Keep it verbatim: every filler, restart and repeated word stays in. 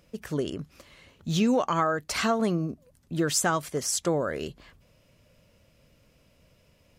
You are telling yourself this story.